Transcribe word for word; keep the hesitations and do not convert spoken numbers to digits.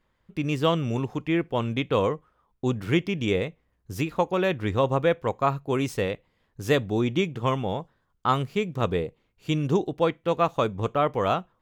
তিনিজন মূলসুঁতিৰ পণ্ডিতৰ উদ্ধৃতি দিয়ে, যিসকলে দৃঢ়ভাৱে প্ৰকাশ কৰিছে যে বৈদিক ধৰ্ম আংশিকভাৱে সিন্ধু উপত্যকা সভ্যতাৰ পৰা